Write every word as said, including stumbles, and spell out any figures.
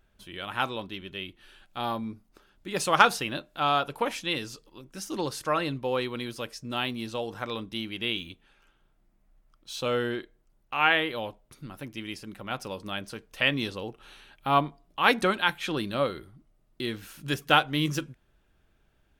and I had it on D V D. Um, but yeah, so I have seen it. Uh, the question is, like, this little Australian boy, when he was like nine years old, had it on D V D. So I, or I think D V Ds didn't come out till I was nine, so ten years old. Um, I don't actually know if this that means that